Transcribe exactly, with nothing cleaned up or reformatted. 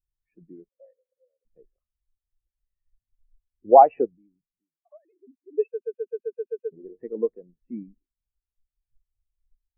should be required of Pesach. Why should we? We're going to take a look and see